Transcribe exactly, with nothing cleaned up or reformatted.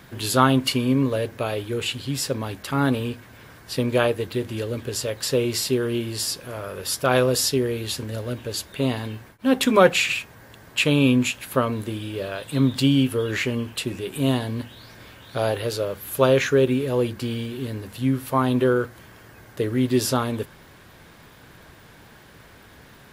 The design team, led by Yoshihisa Maitani, same guy that did the Olympus X A series, uh, the Stylus series, and the Olympus Pen. Not too much changed from the uh, M D version to the N. Uh, it has a flash-ready L E D in the viewfinder. They redesigned the